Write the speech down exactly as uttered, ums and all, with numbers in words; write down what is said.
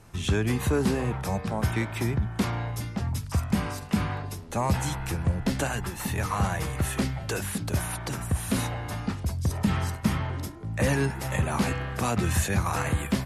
Je lui faisais pampan cucu, tandis que mon tas de ferraille fait teuf teuf teuf. Elle, elle arrête pas de ferraille